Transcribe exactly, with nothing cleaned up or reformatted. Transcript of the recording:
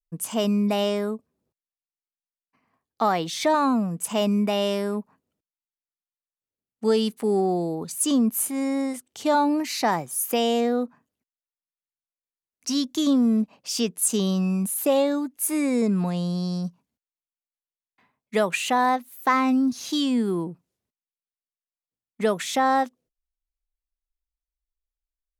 清流，愛上清流，為賦新詞強說笑，至今實親小姊妹，欲說還休，欲說